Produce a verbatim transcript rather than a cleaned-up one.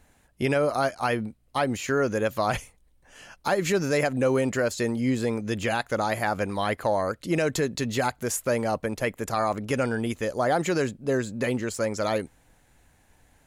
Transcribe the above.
You know, I, I, I'm sure that if I, I'm sure that they have no interest in using the jack that I have in my car, you know, to, to jack this thing up and take the tire off and get underneath it. Like, I'm sure there's, there's dangerous things that I,